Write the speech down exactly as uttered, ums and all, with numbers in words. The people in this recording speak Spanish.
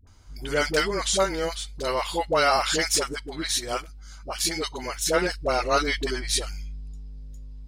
Durante algunos años trabajó para agencias de publicidad, haciendo comerciales para radio y televisión.